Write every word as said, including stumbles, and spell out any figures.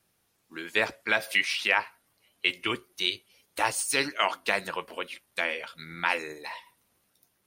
Le ver plat fuchsia est doté d'un seul organe reproducteur mâle.